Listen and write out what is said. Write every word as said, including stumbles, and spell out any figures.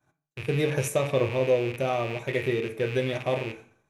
الفكرة دي بحسها فرهضة وتعب وحاجة تقرف، كانت الدنيا حر.